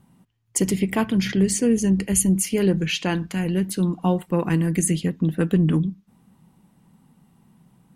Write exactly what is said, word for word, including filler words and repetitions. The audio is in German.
Zertifikat und Schlüssel sind essenzielle Bestandteile zum Aufbau einer gesicherten Verbindung.